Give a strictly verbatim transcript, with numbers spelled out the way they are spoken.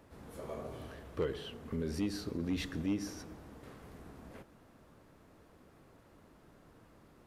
Pois, mas isso, o diz que disse...